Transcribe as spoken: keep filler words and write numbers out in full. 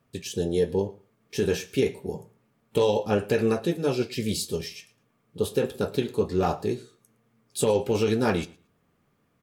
apokaliptyczne niebo, czy też piekło. To alternatywna rzeczywistość, dostępna tylko dla tych, co pożegnali